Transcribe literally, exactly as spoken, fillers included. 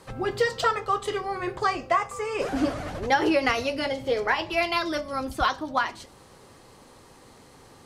We're just trying to go to the room and play. That's it. No, you're not. You're gonna sit right there in that living room so I can watch